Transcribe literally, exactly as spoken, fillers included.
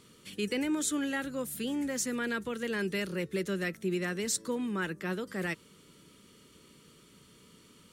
Y tenemos un largo fin de semana por delante, repleto de actividades con marcado carácter